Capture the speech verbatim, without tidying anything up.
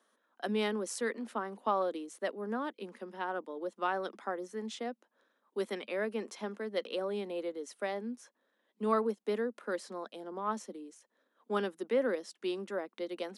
a man with certain fine qualities that were not incompatible with violent partisanship, with an arrogant temper that alienated his friends, nor with bitter personal animosities, one of the bitterest being directed against